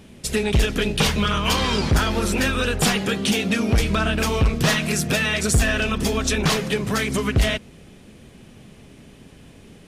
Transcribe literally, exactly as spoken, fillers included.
Then I get up and get my own. I was never the type of kid to wait by the door and pack his bags. I sat on the porch and hoped and prayed for a dad.